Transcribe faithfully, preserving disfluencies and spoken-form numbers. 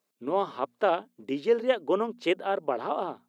ᱱᱚᱶᱟ ᱦᱟᱯᱛᱟ ᱰᱤᱡᱮᱞ ᱨᱮᱭᱟᱜ ᱜᱚᱱᱚᱝ ᱪᱮᱫ ᱟᱨ ᱵᱟᱲᱦᱟᱜᱼᱟ ?